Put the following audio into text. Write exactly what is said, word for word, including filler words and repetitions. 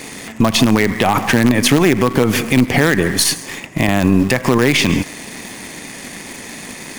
much in the way of doctrine. It's really a book of imperatives and declarations.